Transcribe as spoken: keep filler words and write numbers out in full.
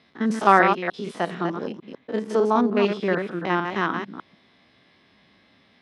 I'm sorry, he said humbly, but it's a long way here from downtown.